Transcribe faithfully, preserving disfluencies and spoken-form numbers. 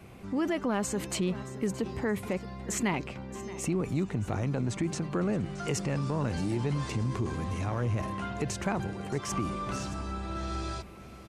with a glass of tea is the perfect snack. See what you can find on the streets of Berlin, Istanbul, and even Thimphu in the hour ahead. It's Travel with Rick Steves.